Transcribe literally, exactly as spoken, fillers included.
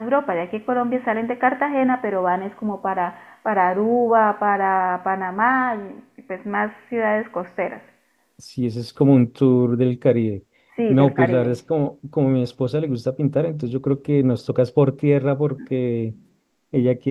Europa, ya que Colombia salen de Cartagena, pero van es como para, para Aruba, para Panamá, y pues más ciudades costeras. Sí, ese es como un tour del Caribe. Sí, del No, pues la verdad Caribe. es como, como a mi esposa le gusta pintar, entonces yo creo que nos toca es por tierra porque ella